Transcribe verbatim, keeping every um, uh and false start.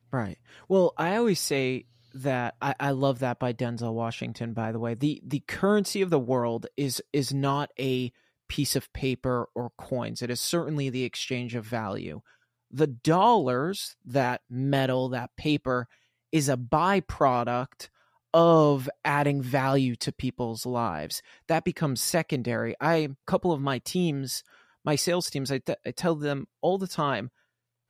Right. Well, I always say that I, I love that by Denzel Washington, by the way. The the currency of the world is is not a piece of paper or coins. It is certainly the exchange of value. The dollars, that metal, that paper, is a byproduct of adding value to people's lives. That becomes secondary. I, a couple of my teams, my sales teams, I, th- I tell them all the time,